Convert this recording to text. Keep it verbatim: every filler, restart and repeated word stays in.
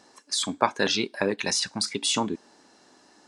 sont partagées avec la circonscription de